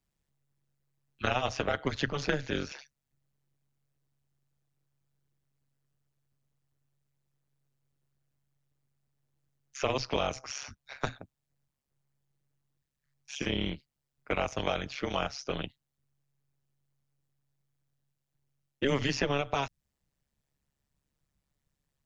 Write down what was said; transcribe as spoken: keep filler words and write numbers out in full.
Não, você vai curtir com certeza. São os clássicos. Sim, Coração Valente, filmaço também. Eu vi semana passada.